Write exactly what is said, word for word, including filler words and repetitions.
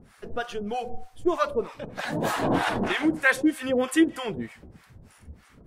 Faites pas de jeu de mots sur votre nom. Les moustachus finiront-ils tondus?